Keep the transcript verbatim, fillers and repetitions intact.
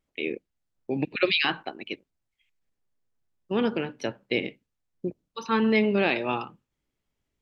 っていう、こう目論見があったんだけど、飲まなくなっちゃって、ここさんねんぐらいは、